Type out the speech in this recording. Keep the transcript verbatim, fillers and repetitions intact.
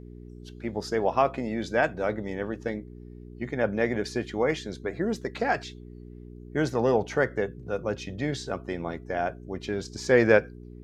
So people say, well, how can you use that, Doug? I mean, everything, you can have negative situations, but here's the catch. Here's the little trick that, that lets you do something like that, which is to say that